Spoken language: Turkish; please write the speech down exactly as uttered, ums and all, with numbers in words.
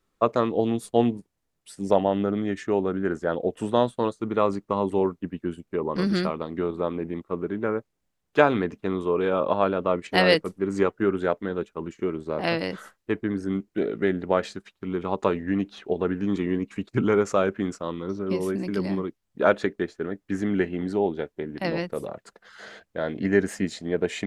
Zaten onun son zamanlarını yaşıyor olabiliriz. Yani otuzdan sonrası birazcık daha zor gibi gözüküyor Hı bana hı. dışarıdan gözlemlediğim kadarıyla ve gelmedik henüz oraya. Hala daha bir şeyler Evet. yapabiliriz. Yapıyoruz, yapmaya da çalışıyoruz zaten. Evet. Hepimizin e, belli başlı fikirleri, hatta unique, olabildiğince unique fikirlere sahip insanlarız ve dolayısıyla Kesinlikle. bunları gerçekleştirmek bizim lehimize olacak belli bir Evet. noktada artık. Yani ilerisi için ya da şimdi